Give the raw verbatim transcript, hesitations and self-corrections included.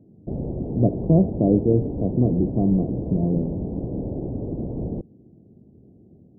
but class sizes have not become much smaller.